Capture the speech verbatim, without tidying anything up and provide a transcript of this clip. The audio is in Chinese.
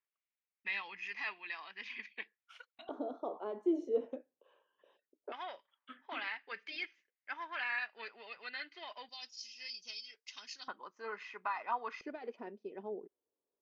没有，我只是太无聊了在这边。好吧，继续。然后后来我第一次，然后后来我我我能做欧包，其实以前一直尝试了很多次都是失败，然后我失败的产品，然后我